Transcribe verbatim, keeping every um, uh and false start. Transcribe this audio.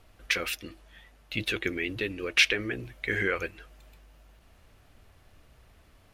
Ortschaften, die zur Gemeinde Nordstemmen gehören.